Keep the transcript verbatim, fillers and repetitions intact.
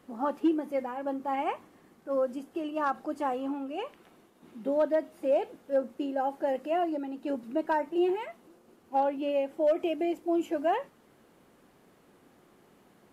बहुत ही मज़ेदार बनता है। तो जिसके लिए आपको चाहिए होंगे दो अदद सेब पील ऑफ करके, और ये मैंने क्यूब्स में काट लिए हैं, और ये फोर टेबल स्पून शुगर,